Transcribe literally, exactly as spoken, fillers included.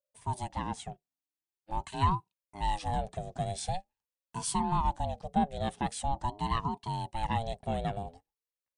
Fausse déclaration. Mon client, le jeune homme que vous connaissez, est seulement reconnu coupable d'une infraction au code de la route et paiera uniquement une amende.